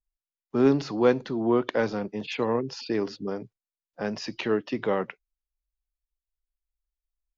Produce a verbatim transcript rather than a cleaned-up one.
Burns went to work as an insurance salesman and security guard.